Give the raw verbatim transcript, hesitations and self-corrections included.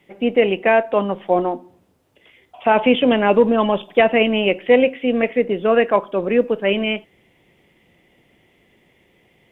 τι τελικά τον φόνο. Θα αφήσουμε να δούμε όμως ποια θα είναι η εξέλιξη μέχρι τις δώδεκα Οκτωβρίου που θα είναι